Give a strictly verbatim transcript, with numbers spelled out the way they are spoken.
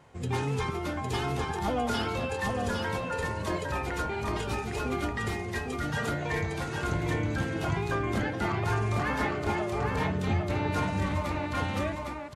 Halo, halo.